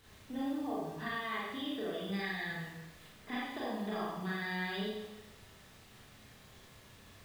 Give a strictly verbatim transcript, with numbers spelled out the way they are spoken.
นุ่งห่มผ้าที่สวยงามทัดทรงดอกไม้